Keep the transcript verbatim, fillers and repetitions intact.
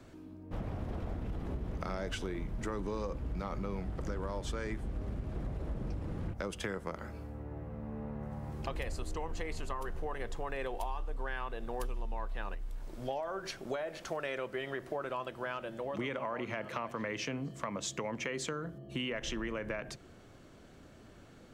I actually drove up not knowing if they were all safe. That was terrifying. Okay, so storm chasers are reporting a tornado on the ground in northern Lamar County. Large wedge tornado being reported on the ground in northern. We had already had confirmation from a storm chaser. He actually relayed that